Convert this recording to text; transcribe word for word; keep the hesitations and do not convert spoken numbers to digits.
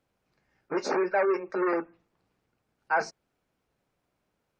which will now include as